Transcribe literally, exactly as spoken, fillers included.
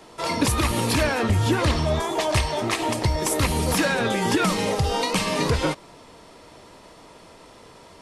It's the battalion. It's the battalion.